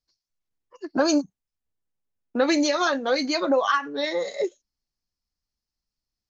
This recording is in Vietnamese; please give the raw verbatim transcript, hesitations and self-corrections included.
nó bị nó bị nhiễm vào nó bị nhiễm vào đồ ăn ấy.